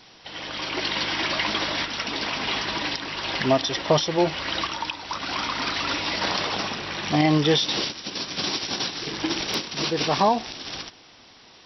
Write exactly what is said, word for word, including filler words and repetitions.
as much as possible, and just a bit of a hole.